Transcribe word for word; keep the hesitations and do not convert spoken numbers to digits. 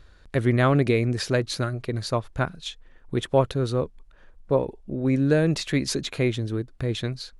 Every now and again the sledge sank in a soft patch, which brought us up, but we learned to treat such occasions with patience.